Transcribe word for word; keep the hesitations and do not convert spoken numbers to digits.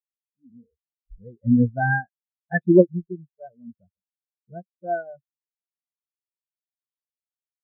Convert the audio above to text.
Right? And is that actually what? We'll get into that one second. Let's uh.